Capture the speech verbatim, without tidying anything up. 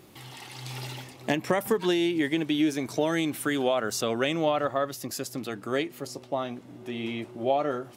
And preferably, you're going to be using chlorine-free water. So rainwater harvesting systems are great for supplying the water